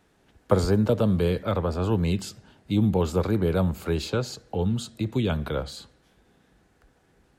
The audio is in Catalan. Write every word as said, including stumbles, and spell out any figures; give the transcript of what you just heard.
Presenta també herbassars humits i un bosc de ribera amb freixes, oms i pollancres.